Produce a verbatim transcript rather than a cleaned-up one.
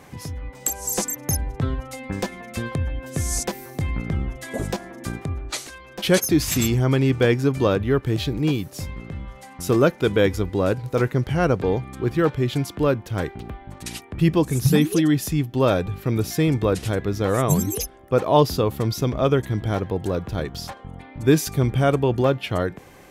Check to see how many bags of blood your patient needs. Select the bags of blood that are compatible with your patient's blood type. People can safely receive blood from the same blood type as our own, but also from some other compatible blood types. This compatible blood chart